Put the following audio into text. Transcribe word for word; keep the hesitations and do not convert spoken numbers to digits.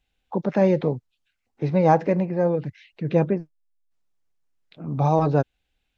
को पता है ये तो, इसमें याद करने की जरूरत है क्योंकि यहाँ पे बहुत ज्यादा